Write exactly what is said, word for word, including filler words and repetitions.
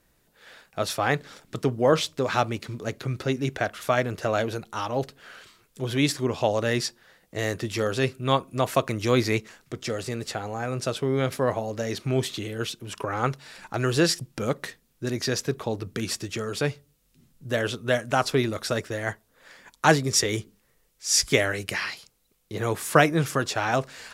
That's fine. But the worst that had me com like completely petrified until I was an adult was we used to go to holidays uh, to Jersey. Not not fucking Jersey, but Jersey and the Channel Islands. That's where we went for our holidays most years. It was grand. And there was this book that existed called The Beast of Jersey. There's there. That's what he looks like there. As you can see, scary guy. You know, frightening for a child.